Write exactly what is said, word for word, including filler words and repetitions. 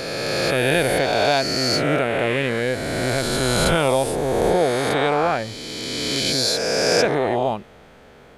You don't go anywhere. Turn it off. Or to get away. Which is exactly what you want.